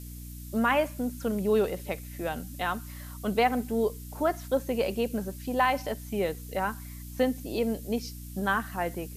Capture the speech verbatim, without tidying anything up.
meistens zu einem Jojo-Effekt führen, ja. Und während du kurzfristige Ergebnisse vielleicht erzielst, ja, sind sie eben nicht nachhaltig